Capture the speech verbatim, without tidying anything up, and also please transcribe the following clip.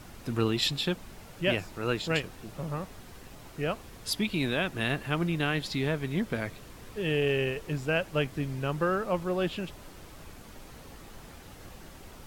The relationship? Yes. Yeah, relationship. Right. Uh-huh. Yep. Speaking of that, Matt, how many knives do you have in your back? Uh, is that like the number of relationships?